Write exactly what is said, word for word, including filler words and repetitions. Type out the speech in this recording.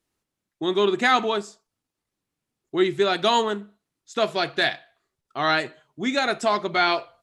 Want to go to the Cowboys? Where you feel like going? Stuff like that. All right. We got to talk about